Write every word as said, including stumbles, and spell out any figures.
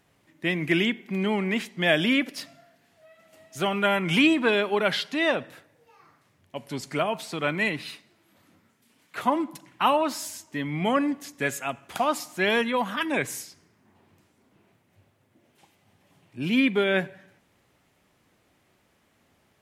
den Geliebten nun nicht mehr liebt, sondern liebe oder stirb, ob du es glaubst oder nicht, kommt aus dem Mund des Apostel Johannes. Liebe